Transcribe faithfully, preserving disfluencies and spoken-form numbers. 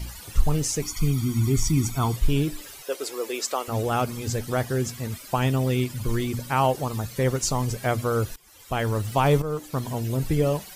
the twenty sixteen Ulysses L P that was released on Loud Music Records, and finally Breathe Out, one of my favorite songs ever by Reviver from Olympia.